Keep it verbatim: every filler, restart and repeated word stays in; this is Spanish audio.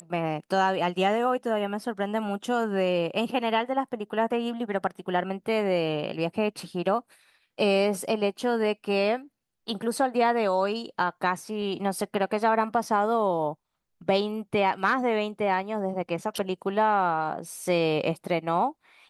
Me, todavía, al día de hoy todavía me sorprende mucho de, en general de las películas de Ghibli, pero particularmente de El viaje de Chihiro, es el hecho de que incluso al día de hoy, a casi, no sé, creo que ya habrán pasado veinte a- más de veinte años desde que esa película se estrenó